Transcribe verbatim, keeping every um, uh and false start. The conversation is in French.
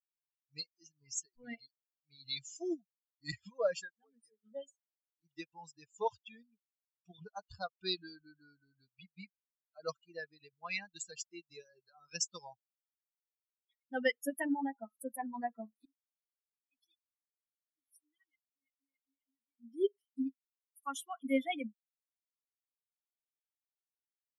Mais, mais, ouais. il, mais il est fou. Il est fou à chaque fois. Il dépense des fortunes pour attraper le, le, le, le, le bip bip alors qu'il avait les moyens de s'acheter des, un restaurant. Non, mais totalement d'accord, totalement d'accord. Et puis, au final, le bip, il, franchement, déjà, il est